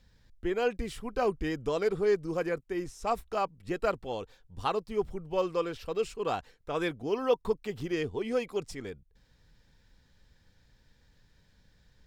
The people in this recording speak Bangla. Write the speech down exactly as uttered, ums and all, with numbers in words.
পেনাল্টি শুটআউটে দলের হয়ে দুহাজার তেইশ সাফ কাপ জেতার পর ভারতীয় ফুটবল দলের সদস্যরা তাঁদের গোলরক্ষককে ঘিরে হৈ হৈ করছিলেন।